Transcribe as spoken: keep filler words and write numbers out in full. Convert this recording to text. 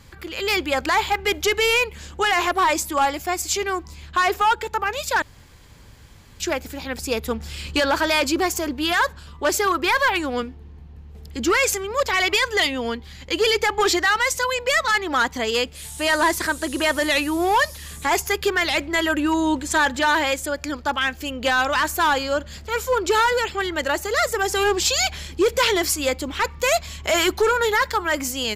اللي البيض لا يحب الجبن ولا يحب هاي السوالف. هسه شنو هاي الفواكه طبعا هيك شوية تفرح نفسيتهم. يلا خليني اجيب هسه البيض واسوي بيض عيون. جويسم يموت على بيض العيون، يقول لي تبوش اذا ما تسوين بيض اني ما اتريق. فيلا هسه خلينا نطق بيض العيون. هسه كمل عندنا الريوق صار جاهز، سويت لهم طبعا فنجر وعصاير، تعرفون جهال يروحون المدرسه لازم اسوي لهم شيء يرتاح نفسيتهم حتى يكونون هناك مركزين.